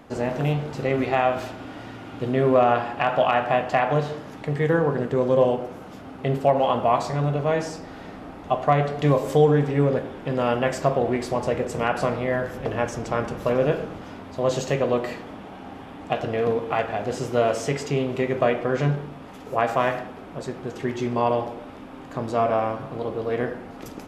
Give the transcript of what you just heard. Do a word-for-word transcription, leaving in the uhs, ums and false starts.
This is Anthony. Today we have the new uh, Apple iPad tablet computer. We're going to do a little informal unboxing on the device. I'll probably do a full review in the, in the next couple of weeks once I get some apps on here and have some time to play with it. So let's just take a look at the new iPad. This is the sixteen gigabyte version, Wi-Fi. That's the three G model. Comes out uh, a little bit later.